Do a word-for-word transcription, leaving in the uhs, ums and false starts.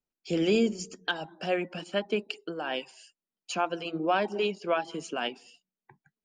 He lived a peripatetic life, travelling widely throughout his life.